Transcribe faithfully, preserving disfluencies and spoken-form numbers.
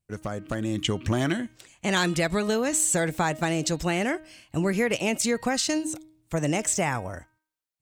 Certified Financial Planner. And I'm Deborah Lewis, Certified Financial Planner, and we're here to answer your questions for the next hour.